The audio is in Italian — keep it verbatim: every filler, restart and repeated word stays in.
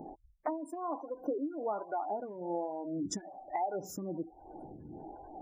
Esatto, perché io guarda, ero, cioè, ero e sono